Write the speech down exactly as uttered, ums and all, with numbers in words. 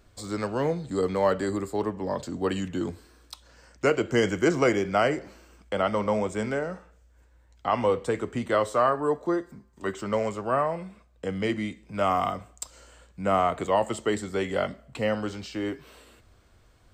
is in the room. You have no idea who the photo belongs to. What do you do? That depends. If it's late at night and I know no one's in there, I'm going to take a peek outside real quick, make sure no one's around, and maybe, nah, nah, because office spaces, they got cameras and shit.